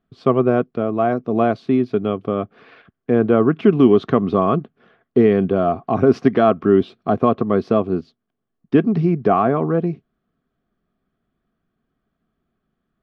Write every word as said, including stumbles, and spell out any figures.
some of that uh, last, the last season of, uh, and uh, Richard Lewis comes on, and uh, honest to God, Bruce, I thought to myself, is didn't he die already?